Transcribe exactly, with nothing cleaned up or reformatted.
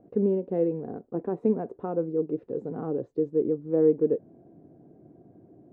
communicating that. Like, I think that's part of your gift as an artist, is that you're very good at